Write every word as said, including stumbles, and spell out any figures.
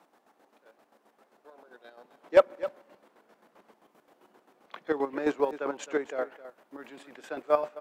Yep, yep. Here we may as well demonstrate our emergency descent valve.